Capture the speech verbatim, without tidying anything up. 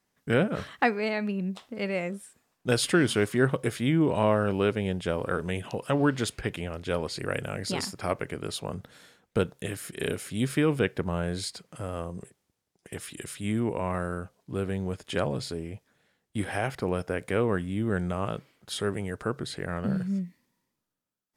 Yeah. I mean, I mean, it is. That's true. So if you're if you are living in jealousy, or I mean, we're just picking on jealousy right now because yeah. that's the topic of this one. But if if you feel victimized, um, if if you are living with jealousy, you have to let that go, or you are not serving your purpose here on mm-hmm. earth.